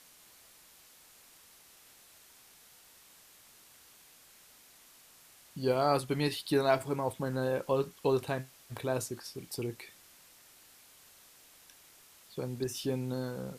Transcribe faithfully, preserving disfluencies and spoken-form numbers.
Ja, also bei mir, ich gehe dann einfach immer auf meine All- All-Time Classics zurück. So ein bisschen äh,